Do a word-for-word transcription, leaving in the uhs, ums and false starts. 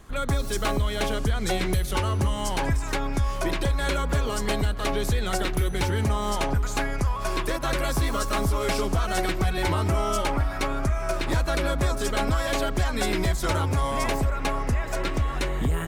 Любил тебя, но я же пьяный, и мне все равно. Ведь ты не любила меня так же сильно, как любишь вино. Ты так красиво танцуешь у бара, как Мэрилин Монро. Я так любил тебя, но я же пьяный, и мне все равно.